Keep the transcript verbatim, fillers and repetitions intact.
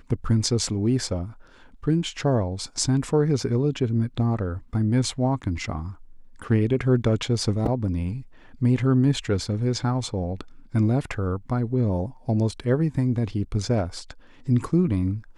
the Princess Louisa, Prince Charles sent for his illegitimate daughter by Miss Walkinshaw, created her Duchess of Albany, made her mistress of his household, and left her, by will, almost everything that he possessed, including